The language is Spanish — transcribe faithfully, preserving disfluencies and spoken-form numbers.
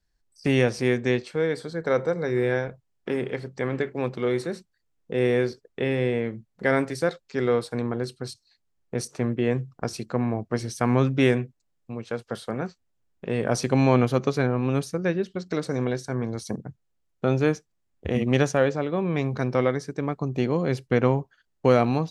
Sí, así es. De hecho, de eso se trata. La idea, eh, efectivamente, como tú lo dices, es eh, garantizar que los animales pues estén bien, así como pues estamos bien muchas personas, eh, así como nosotros tenemos nuestras leyes, pues que los animales también los tengan. Entonces, eh, mira, ¿sabes algo? Me encantó hablar de este tema contigo. Espero podamos